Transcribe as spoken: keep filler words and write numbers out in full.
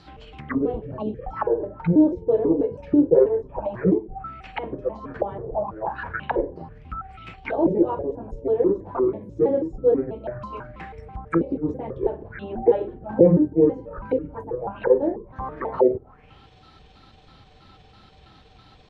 We have two splitters with two splitters coming in and one on the habit. We also got some splitters, instead of splitting it into fifty percent of the light one split, fifty percent of the other.